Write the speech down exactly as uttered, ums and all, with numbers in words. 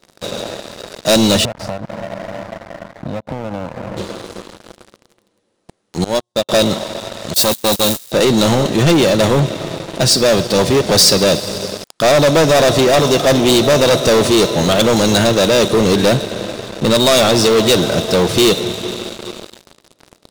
أن شخصا يكون موفقا مسددا فإنه يهيئ له أسباب التوفيق والسداد. قال بذر في أرض قلبه بذر التوفيق، ومعلوم أن هذا لا يكون إلا من الله عز وجل التوفيق.